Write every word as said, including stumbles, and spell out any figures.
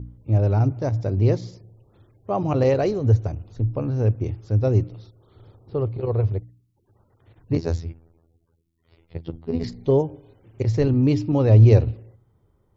en adelante hasta el diez. Vamos a leer ahí donde están, sin ponerse de pie, sentaditos. Solo quiero reflexionar. Dice así: Jesucristo es el mismo de ayer,